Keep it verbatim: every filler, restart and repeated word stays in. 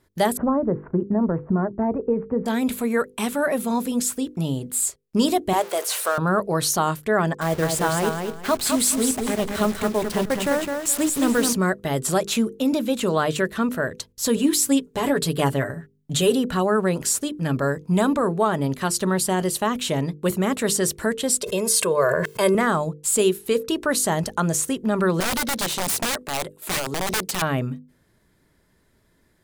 That's why the Sleep Number Smart Bed is designed for your ever-evolving sleep needs. Need a bed that's firmer or softer on either, either side? side? Helps, Helps you sleep, sleep at a comfortable, comfortable temperature? temperature? Sleep Number Smart Beds let you individualize your comfort, so you sleep better together. J D Power ranks Sleep Number number one in customer satisfaction with mattresses purchased in-store. And now, save fifty percent on the Sleep Number Limited Edition Smart Bed for a limited time.